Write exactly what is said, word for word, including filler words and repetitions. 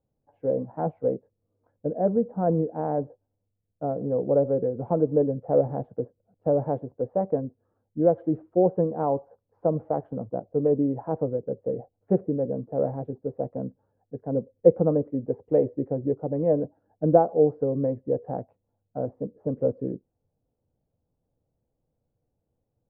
string hash rate. And every time you add, uh, you know, whatever it is, one hundred million terahashes per, terahashes per second, you're actually forcing out some fraction of that. So maybe half of it, let's say fifty million terahashes per second, is kind of economically displaced because you're coming in, and that also makes the attack uh, sim simpler to